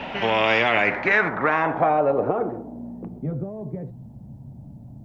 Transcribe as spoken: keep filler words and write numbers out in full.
Boy, all right, give Grandpa a little hug. You go get...